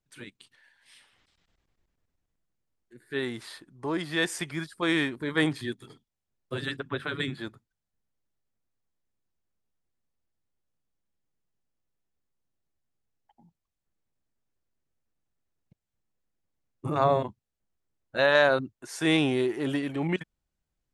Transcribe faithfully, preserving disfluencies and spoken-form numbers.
Trick. Fez. Dois dias seguidos foi, foi vendido. Dois dias depois foi vendido. Não. É, sim, ele, ele humilhou.